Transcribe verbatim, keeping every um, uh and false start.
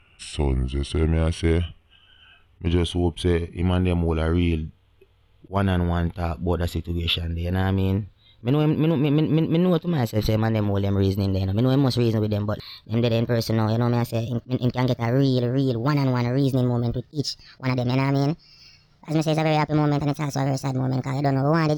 sons. You see me I say? Me just hope say him and them all are real one on one talk about the situation there, you know what I mean? Me know, me know, me, me, me know to myself say man them all them reasoning there, you know? Me know him must reason with them, but them dead in person now, you know me I say, him, him can get a real, real one on one reasoning moment with each one of them, you know what I mean? As I say, it's a very happy moment and it's also a very sad moment because you don't know who want the